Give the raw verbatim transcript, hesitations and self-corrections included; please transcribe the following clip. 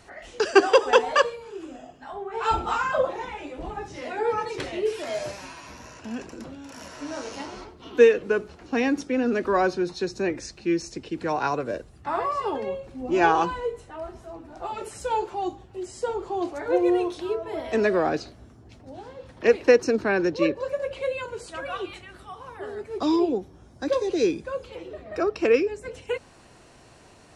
No way. No way. Oh, oh, hey, watch it. Where are the pieces? The, the plants being in the garage was just an excuse to keep y'all out of it. Oh. What? Yeah. That was so good. Oh, it's so cold. It's so cold. Where are we going to keep it? In the garage. What? It fits in front of the Jeep. Look, look at the kitty on the street. Got me a new car. Oh, a go, kitty. Go kitty. Go kitty. Go kitty. There's a kitty.